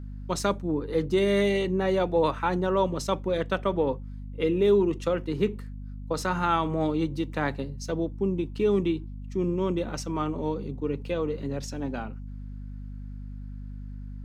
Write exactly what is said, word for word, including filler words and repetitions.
mo sappo e jeenayaɓo ha ñalawma sappo e tatoɓo e lewru colte hik ko saha mo yejjittake sabu pundi kewndi cunnodi asaman o e gure kewɗe e nder Sénégal.